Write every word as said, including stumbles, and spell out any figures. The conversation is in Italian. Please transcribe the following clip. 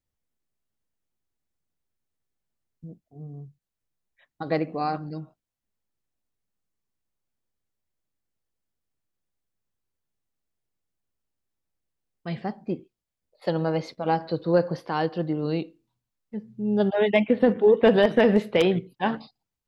Mm, magari guardo. Ma infatti, se non mi avessi parlato tu e quest'altro di lui, non avrei neanche saputo della sua esistenza.